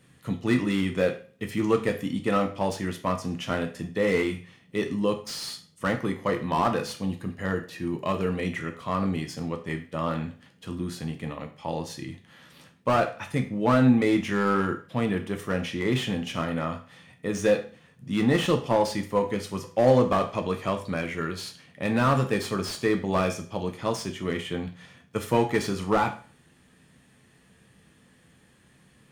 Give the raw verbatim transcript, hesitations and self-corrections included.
completely that if you look at the economic policy response in China today, it looks, frankly, quite modest when you compare it to other major economies and what they've done to loosen economic policy. But I think one major point of differentiation in China is that the initial policy focus was all about public health measures, and now that they've sort of stabilized the public health situation, the focus is wrapped